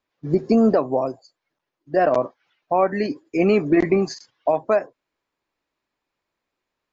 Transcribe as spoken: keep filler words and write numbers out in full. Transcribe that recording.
Within the walls there are hardly any buildings of a